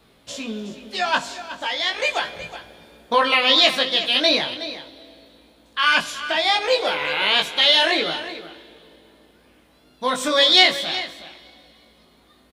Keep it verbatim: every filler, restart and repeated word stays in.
Sintió hasta allá arriba, por la belleza que tenía. Hasta allá arriba, hasta allá arriba, por su belleza.